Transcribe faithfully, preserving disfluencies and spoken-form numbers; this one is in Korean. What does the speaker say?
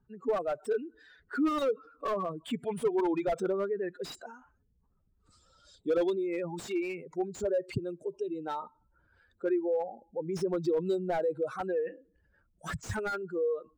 그와 같은 그 어, 기쁨 속으로 우리가 들어가게 될 것이다. 여러분이 혹시 봄철에 피는 꽃들이나 그리고 뭐 미세먼지 없는 날의 그 하늘, 화창한 그